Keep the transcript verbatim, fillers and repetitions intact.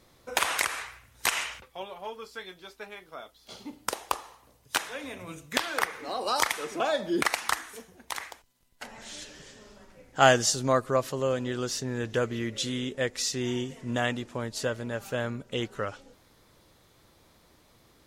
Hold, hold the singing, just the hand claps. The singing was good. I like the singing. Hi, this is Mark Ruffalo, and you're listening to W G X C ninety point seven F M, Acra.